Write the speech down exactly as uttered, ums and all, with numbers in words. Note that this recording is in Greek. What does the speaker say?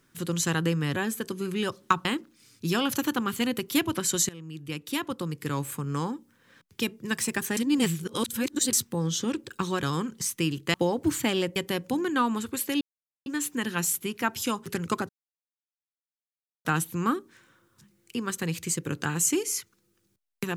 αυτών των σαράντα ημέρων, είστε το βιβλίο ΑΠΕ. Για όλα αυτά θα τα μαθαίνετε και από τα social media και από το μικρόφωνο. Και να ξεκαθαρίσει, είναι εδώ το sponsored αγορών, στείλτε από όπου θέλετε. Για τα επόμενα όμως, όποιος θέλει να συνεργαστεί κάποιο ηλεκτρονικό κατάστημα, είμαστε ανοιχτοί σε προτάσεις.